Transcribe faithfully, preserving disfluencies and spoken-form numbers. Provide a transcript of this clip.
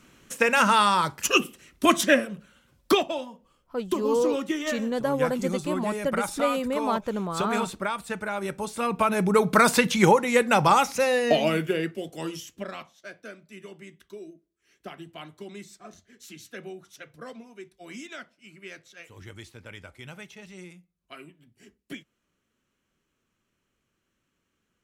போச்சேன் ஐயோ சின்னதா உடைஞ்சதுக்கே மொத்த டிஸ்ப்ளேயுமே மாத்தணுமா? Co mi ho správce právě poslal, pane, budou prasečí hody, jedna báseň. Ale dej pokoj s prasetem, ty dobytku. Tady pan komisař si s tebou chce promluvit o jinakých věcech. Cože, vy jste tady taky na večeři? Aj, pi...